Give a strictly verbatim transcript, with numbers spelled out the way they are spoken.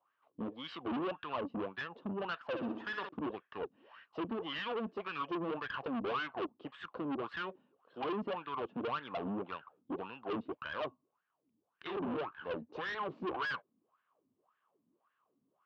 이십오 년 동안 진행된 천문학사상 최대 프로젝트, 제국이 인류공 찍은 우주비행대 가장 멀고 깊숙한 곳을 고해상도로 촬영한 이 망원경, 이거는 무엇일까요? 일 번 젤스 웹,